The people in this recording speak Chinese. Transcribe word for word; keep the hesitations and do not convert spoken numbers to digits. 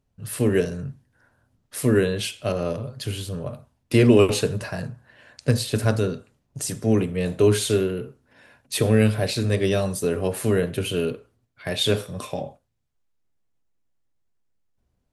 富人，富人是呃，就是什么跌落神坛，但其实他的几部里面都是穷人还是那个样子，然后富人就是还是很好。